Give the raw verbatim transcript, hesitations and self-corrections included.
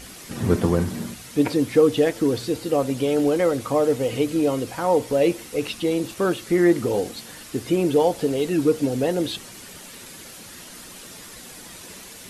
with the win. Vincent Trocheck, who assisted on the game winner, and Carter Verhage on the power play, exchanged first period goals. The teams alternated with momentum